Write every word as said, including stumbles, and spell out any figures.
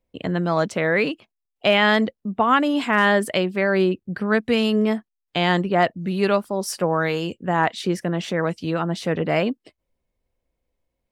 in the military. And Bonnie has a very gripping and yet beautiful story that she's going to share with you on the show today.